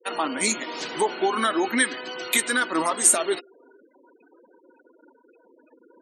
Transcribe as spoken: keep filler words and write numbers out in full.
नहीं है, वो कोरोना रोकने में कितना प्रभावी साबित